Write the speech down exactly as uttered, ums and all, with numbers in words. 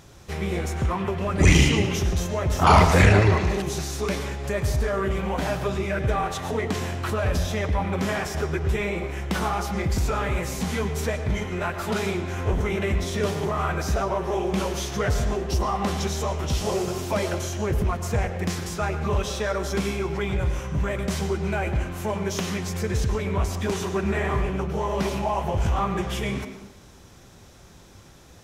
I'm the one they choose. Swipe my moves are slick. Dexterity more heavily, I dodge quick. Class champ, I'm the master of the game. Cosmic science, skill tech mutant I claim. Arena and chill grind, that's how I roll. No stress, no drama, just on patrol. The fight, I'm swift, my tactics excite. Lost shadows in the arena, ready to ignite. From the streets to the screen, my skills are renowned. In the world of Marvel, I'm the king.